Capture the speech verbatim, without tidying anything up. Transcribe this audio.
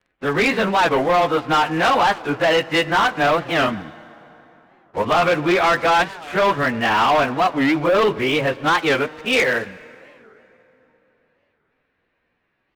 The reason why the world does not know us is that it did not know him. Beloved, we are God's children now, and what we will be has not yet appeared.